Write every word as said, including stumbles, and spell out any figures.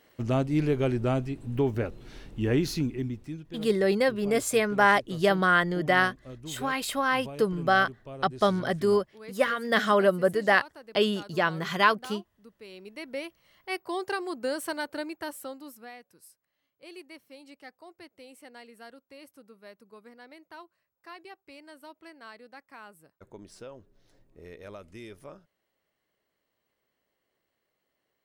ꯏꯒꯤ ꯂꯣꯏꯅꯕꯤꯅ ꯁꯦꯝꯕ ꯌꯥꯃꯥꯅꯨꯗ ꯁ꯭ꯋꯥꯏ ꯁ꯭ꯋꯥꯏ ꯇꯨꯝꯕ ꯑꯞꯄꯝ ꯑꯗꯨ ꯌꯥꯝꯅ ꯍꯥꯎꯔꯝꯕꯗꯨꯗ ꯑꯩ ꯌꯥꯝꯅ ꯍꯔꯥꯎꯈꯤ꯫ Ele defende que a competência analisar o texto do veto governamental cabe apenas ao plenário da Casa. A comissão, ela deva